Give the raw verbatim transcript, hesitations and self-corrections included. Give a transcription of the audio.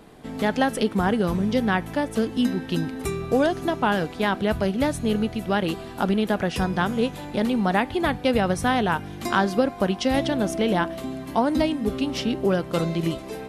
यातलाच एक मार्ग म्हणजे नाटकाचं ई बुकिंग। ओळख ना पाळख या आपल्या पहिल्याच निर्मितीद्वारे अभिनेता प्रशांत दामले यांनी मराठी नाट्य व्यवसायाला आजवर परिचयाच्या नसलेल्या ऑनलाईन बुकिंगशी ओळख करून दिली।